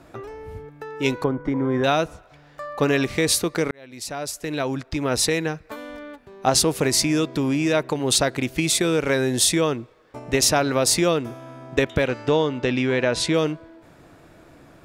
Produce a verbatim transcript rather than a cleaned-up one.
Y en continuidad con el gesto que realizaste en la última cena, has ofrecido tu vida como sacrificio de redención, de salvación, de perdón, de liberación,